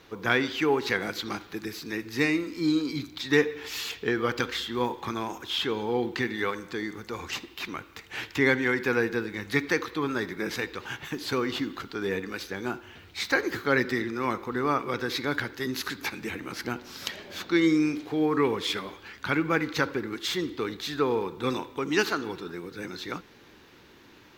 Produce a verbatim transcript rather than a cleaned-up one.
代表者が集まってですね、全員一致で私をこの賞を受けるようにということを決まって、手紙をいただいた時は絶対断らないでくださいとそういうことでやりましたが、下に書かれているのは、これは私が勝手に作ったんでありますが、福音功労賞カルバリチャペル信徒一同殿、これ皆さんのことでございますよ。